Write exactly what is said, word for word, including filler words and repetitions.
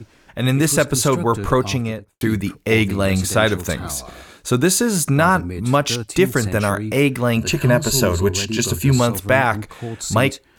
And in this episode, we're approaching it through the egg-laying side of things. So this is not much different than our egg-laying chicken episode, which just a few months back, Mike